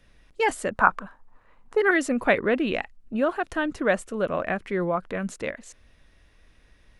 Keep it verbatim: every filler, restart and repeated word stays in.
"Yes," said Papa. "Dinner isn't quite ready yet. You'll have time to rest a little after your walk downstairs."